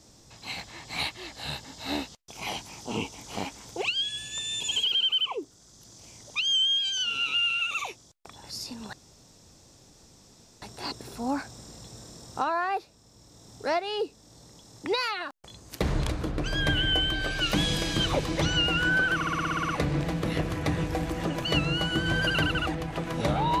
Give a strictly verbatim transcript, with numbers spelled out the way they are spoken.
Seen like, like that before. All right, ready, now!